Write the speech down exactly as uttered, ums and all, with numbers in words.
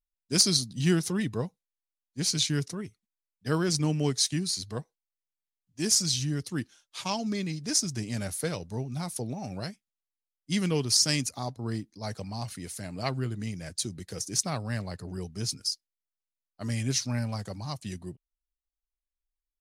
This is year three, bro. This is year three. There is no more excuses, bro. This is year three. How many? This is the N F L, bro. Not for long, right? Even though the Saints operate like a mafia family, I really mean that too, because it's not ran like a real business. I mean, it's ran like a mafia group.